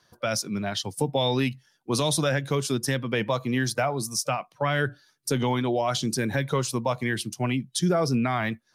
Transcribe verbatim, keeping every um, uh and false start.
best in the National Football League. Was also the head coach of the Tampa Bay Buccaneers. That was the stop prior to going to Washington. Head coach of the Buccaneers from two thousand nine